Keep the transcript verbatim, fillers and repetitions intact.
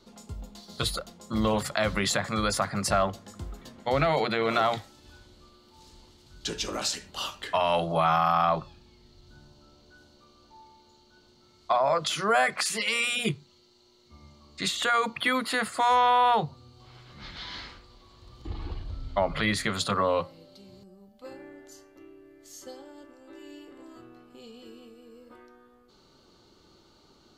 Just love every second of this, I can tell. But we know what we're doing now. To Jurassic Park. Oh, wow. Oh, Trixie! She's so beautiful! Oh, please give us the roar.